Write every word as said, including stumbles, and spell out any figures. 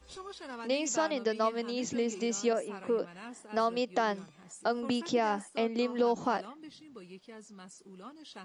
Names found in the nominees list this year include Naomi Tan, Ng Bee Kia, and Lim Loh Huat.